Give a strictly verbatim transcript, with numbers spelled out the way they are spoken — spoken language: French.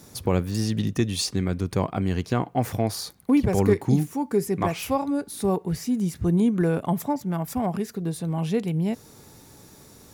c'est pour la visibilité du cinéma d'auteur américain en France. Oui, parce qu'il faut que ces marche. plateformes soient aussi disponibles en France, mais enfin, on risque de se manger les miettes.